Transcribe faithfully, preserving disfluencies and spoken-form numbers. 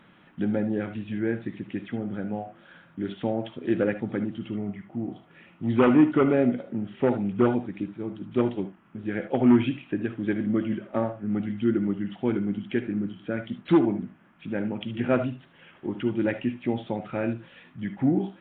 de manière visuelle, c'est que cette question est vraiment le centre et va l'accompagner tout au long du cours. Vous avez quand même une forme d'ordre qui est d'ordre, je dirais, horlogique, c'est-à-dire que vous avez le module un, le module deux, le module trois, le module quatre et le module cinq qui tournent finalement, qui gravitent autour de la question centrale du cours.